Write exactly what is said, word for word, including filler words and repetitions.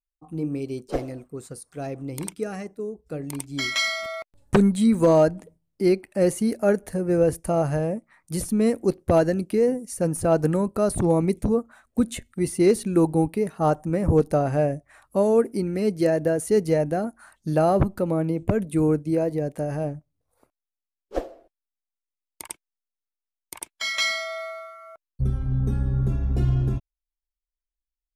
आपने मेरे चैनल को सब्सक्राइब नहीं किया है तो कर लीजिए। पूंजीवाद एक ऐसी अर्थव्यवस्था है जिसमें उत्पादन के संसाधनों का स्वामित्व कुछ विशेष लोगों के हाथ में होता है और इनमें ज़्यादा से ज़्यादा लाभ कमाने पर जोर दिया जाता है।